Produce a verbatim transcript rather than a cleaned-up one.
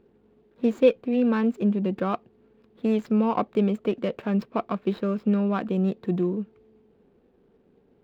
He said three months into the job, he is more optimistic that transport officials know what they need to do.